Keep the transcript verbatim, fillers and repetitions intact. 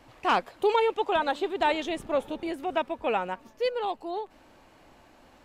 Tak, tu mają po kolana, się wydaje, że jest prosto, tu jest woda po kolana. W tym roku